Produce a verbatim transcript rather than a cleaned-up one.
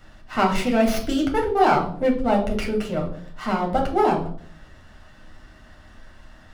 "How should I speed but well?" replied Petruchio. "How but well?"